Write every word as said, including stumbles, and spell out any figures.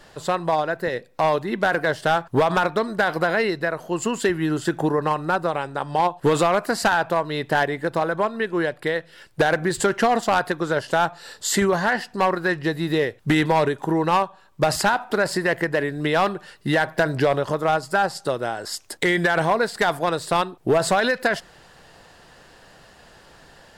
سان به حالت عادی برگشته و مردم دغدغه‌ای در خصوص ویروس کرونا ندارند، اما وزارت صحت عامه تحریک طالبان میگوید که در بیست و چهار ساعت گذشته سی و هشت مورد جدید بیماری کرونا به ثبت رسیده که در این میان یک تن جان خود را از دست داده است. این در حالی است که افغانستان وسایل تشخیص